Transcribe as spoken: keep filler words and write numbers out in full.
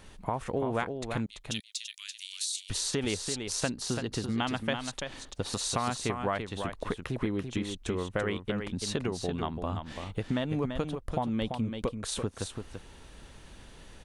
After all that can be contributed by these supercilious censors, it is manifest the society of writers would quickly be reduced to a very inconsiderable number if men were put upon making books with the